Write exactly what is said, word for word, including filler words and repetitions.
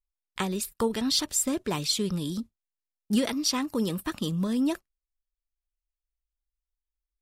Alice cố gắng sắp xếp lại suy nghĩ, dưới ánh sáng của những phát hiện mới nhất.